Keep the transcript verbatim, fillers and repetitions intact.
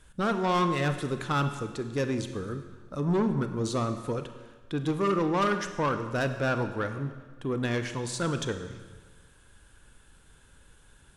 Not long after the conflict at Gettysburg, a movement was on foot to devote a large part of that battleground to a national cemetery.